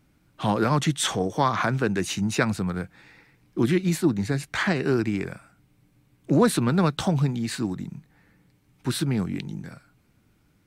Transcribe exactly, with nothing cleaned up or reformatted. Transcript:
好，然后去丑化韩粉的形象什么的，我觉得一四五零实在是太恶劣了。我为什么那么痛恨一四五零？不是没有原因的。